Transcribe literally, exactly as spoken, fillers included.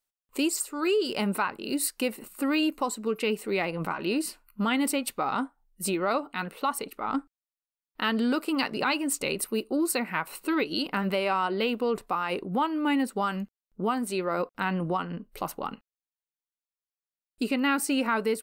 These three m-values give three possible J three eigenvalues, minus h bar, zero, and plus h bar. And looking at the eigenstates, we also have three, and they are labelled by one minus one, one, zero, and one plus one. You can now see how this